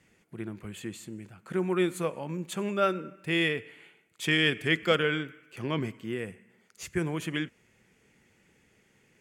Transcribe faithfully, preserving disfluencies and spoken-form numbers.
우리는 볼 수 있습니다. 그러므로 해서 엄청난 대, 죄의 대가를 경험했기에 시편 오십일